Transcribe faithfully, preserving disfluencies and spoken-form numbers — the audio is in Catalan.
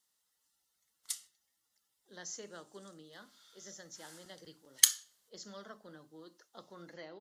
La seva economia és essencialment agrícola, és molt reconegut el conreu